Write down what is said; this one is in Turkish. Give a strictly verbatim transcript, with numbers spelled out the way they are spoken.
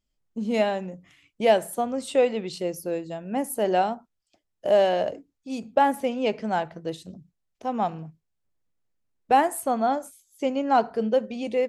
Yani ya sana şöyle bir şey söyleyeceğim. Mesela e, Yiğit, ben senin yakın arkadaşınım. Tamam mı? Ben sana senin hakkında biri